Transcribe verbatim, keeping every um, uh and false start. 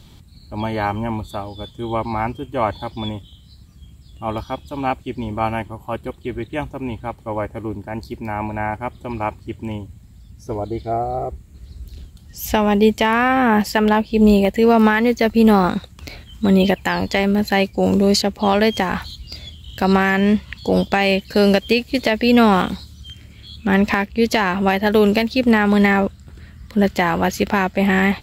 ก็มายามยามมื้อเช้าก็ถือว่าหมานสุดยอดครับมื้อนี้เอาละครับสำหรับคลิปนี้บ่าวนัดขอขอจบคลิปไปเพียงเท่านี้ครับก็ไว้ทะลุนกันคลิปหน้ามื้อหน้าครับสำหรับคลิปนี้สวัสดีครับสวัสดีจ้าสำหรับคลิปนี้ก็ถือว่าหมานอยู่จ้าพี่น้องมื้อนี้ก็ตั้งใจมาใส่กุ้งโดยเฉพาะเลยจ้ะกะมันกุ้งไปเครื่องกระติกอยู่จ้าพี่น้องมันคักอยู่จ้าไว้ทะลุนกันคลิปหน้ามื้อหน้าพุ่นละจ้าว่าสิพาไปหา